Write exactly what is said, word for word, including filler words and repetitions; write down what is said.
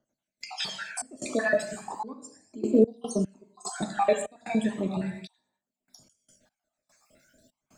Das ist relativ kurz, die Ohren sind kurz, das heißt, man kann sich nicht